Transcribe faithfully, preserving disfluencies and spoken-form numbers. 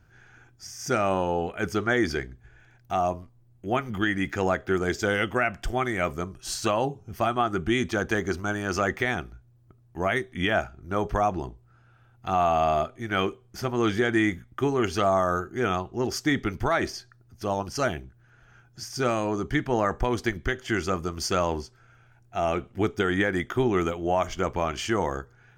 So it's amazing. Um, one greedy collector, they say, I grab twenty of them. So if I'm on the beach, I take as many as I can. Right? Yeah, no problem. Uh, you know, some of those Yeti coolers are, you know, a little steep in price. That's all I'm saying. So the people are posting pictures of themselves uh, with their Yeti cooler that washed up on shore.